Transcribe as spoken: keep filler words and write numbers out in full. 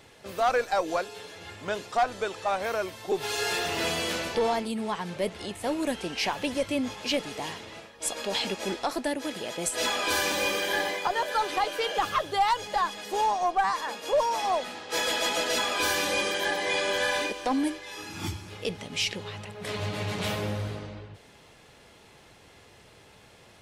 الانذار الأول من قلب القاهرة الكبرى تعلن عن بدء ثورة شعبية جديدة ستحرق الأخضر واليابس. هنفضل خايفين لحد امتى؟ فوقوا بقى فوقوا. اطمن انت مش لوحدك.